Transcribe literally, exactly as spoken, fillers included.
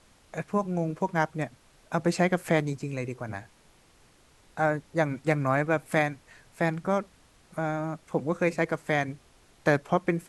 ไอ้พวกงงพวกงับเนี่ยเอาไปใช้กับแฟนจริงๆเลยดีกว่านะเอ่าอย่างอย่างน้อยแบบแฟนแฟนก็เอ่อผมก็เคยใช้กับแฟนแต่เพราะเป็น